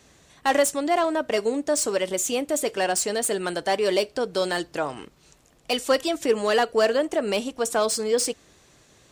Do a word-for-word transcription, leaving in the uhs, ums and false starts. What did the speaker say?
al responder a una pregunta sobre recientes declaraciones del mandatario electo Donald Trump. Él fue quien firmó el acuerdo entre México, Estados Unidos y